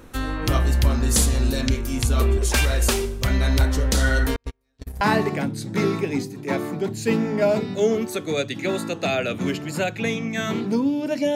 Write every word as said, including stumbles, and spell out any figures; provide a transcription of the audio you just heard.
Love is punishing, let me ease up your stress. When I'm not your herb. All die ganzen Pilgeris, die dürfen dort singen. Und sogar die Klostertaler, wurscht wie's auch klingen. Nur der